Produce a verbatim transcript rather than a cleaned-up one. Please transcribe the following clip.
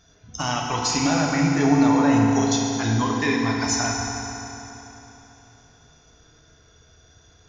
A aproximadamente una hora en coche al norte de Makassar.